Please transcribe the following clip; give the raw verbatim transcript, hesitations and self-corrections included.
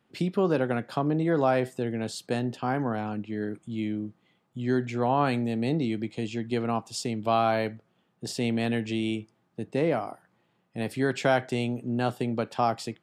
people that are going to come into your life, that are going to spend time around you, you, you're drawing them into you because you're giving off the same vibe, the same energy that they are. And if you're attracting nothing but toxic